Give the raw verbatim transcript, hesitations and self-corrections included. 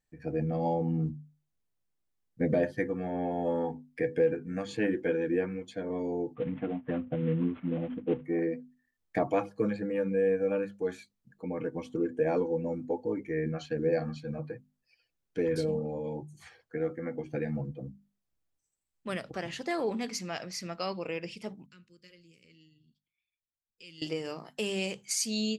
Fíjate, no me parece como que per- no sé, perdería mucha, mucha confianza en mí mismo, no sé, porque capaz con ese millón de dólares, pues como reconstruirte algo, ¿no? Un poco y que no se vea, no se note. Sí. Pero uf, creo que me costaría un montón. Bueno, para yo te hago una que se me, se me acaba de ocurrir. Dijiste amputar el, el- el dedo. Eh, si